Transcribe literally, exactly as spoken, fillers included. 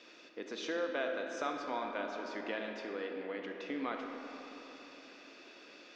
It's a sure bet that some small investors who get in too late and wager too much